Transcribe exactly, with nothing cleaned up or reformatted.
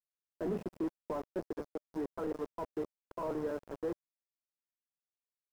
initiatives by President of the Italian Republic, Mario Andretti,